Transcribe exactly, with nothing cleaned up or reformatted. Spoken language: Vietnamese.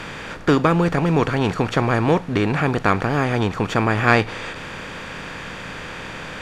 Từ ba mươi tháng mười một năm hai nghìn không trăm hai mươi mốt đến hai mươi tám tháng hai năm hai nghìn không trăm hai mươi hai,